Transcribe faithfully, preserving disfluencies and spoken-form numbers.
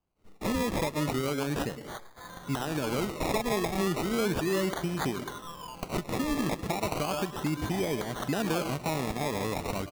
four seven zero six, nine zero seven nine zero zero two two. Securities Catastrophic C P A S number F I N L A